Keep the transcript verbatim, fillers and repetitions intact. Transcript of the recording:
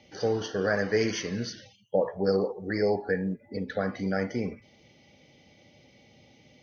closed for renovations but will reopen in twenty nineteen.